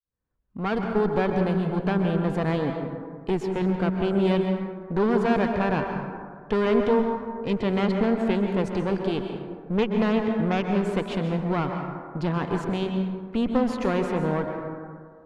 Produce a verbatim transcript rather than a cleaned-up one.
مرد کو درد نہیں ہوتا میں نظر آئیں۔ اس فلم کا پریمیئر دو ہزار اٹھارہ ٹورنٹو انٹرنیشنل فلم فیسٹیول کے مڈ نائٹ میڈنس سیکشن میں ہوا، جہاں اس نے پیپلز چوائس ایوارڈ